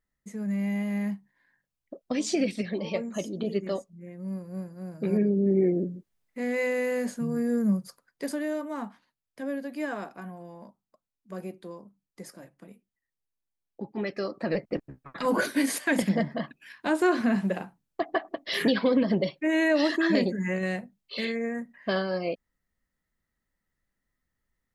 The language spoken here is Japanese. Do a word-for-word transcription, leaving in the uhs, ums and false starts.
ですよね。美味しいですよね、やっぱり美味しい入れると。ですね。うんうんううんうん。ん。へえ、そういうのを作って、それはまあ、食べるときは、あの、バゲットですか、やっぱり。お米と食べてあ、お米で食べてる。あ、そうなんだ。日本なんで。ええ、面白いですはい。ね。ええはい。